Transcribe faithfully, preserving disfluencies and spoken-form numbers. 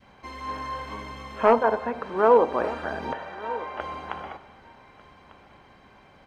How about if I grow a boyfriend?